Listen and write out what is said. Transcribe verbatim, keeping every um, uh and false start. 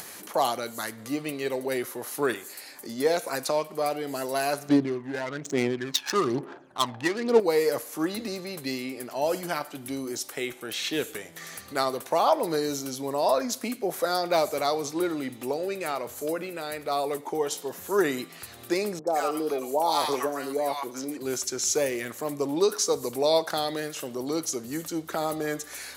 product by giving it away for free. Yes, I talked about it in my last video. If you haven't seen it, it's true. I'm giving it away, a free D V D, and all you have to do is pay for shipping. Now, the problem is, is when all these people found out that I was literally blowing out a forty-nine dollar course for free, things got a little wild around the office, needless to say. And from the looks of the blog comments, from the looks of YouTube comments,